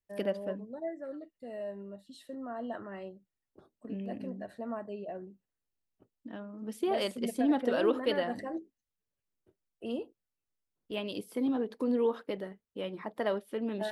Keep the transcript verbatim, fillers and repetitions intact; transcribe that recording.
كده أه الفيلم. والله عايزة أقولك، آه، مفيش فيلم علق معايا. كلها كانت امم. أفلام عادية قوي. اه بس هي بس اللي السينما بتبقى فاكراه روح إن أنا كده. دخلت. إيه؟ يعني السينما بتكون روح كده، يعني حتى لو الفيلم مش